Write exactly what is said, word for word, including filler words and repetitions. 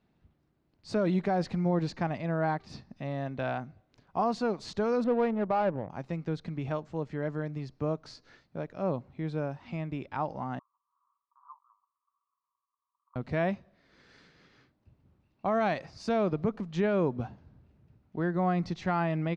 So you guys can more just kind of interact, and uh, also stow those away in your Bible. I think those can be helpful if you're ever in these books. You're like, oh, here's a handy outline. Okay? All right, so the book of Job. We're going to try and make